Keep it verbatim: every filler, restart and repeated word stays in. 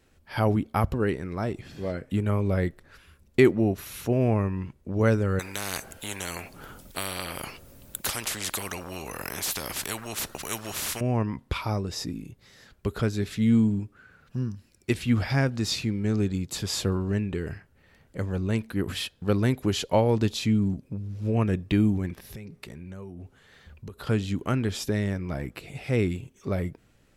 how we operate in life. Right. You know, like it will form whether or not, you know, uh, countries go to war and stuff. It will it will form policy, because if you hmm. if you have this humility to surrender and relinquish relinquish all that you want to do and think and know, because you understand, like, hey, like,